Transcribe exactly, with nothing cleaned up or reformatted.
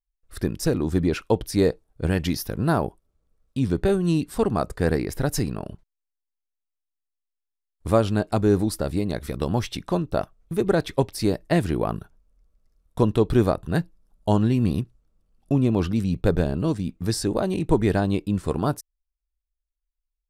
W tym celu wybierz opcję Register Now i wypełnij formatkę rejestracyjną. Ważne, aby w ustawieniach wiadomości konta wybrać opcję Everyone. Konto prywatne Only Me uniemożliwi P B N owi wysyłanie i pobieranie informacji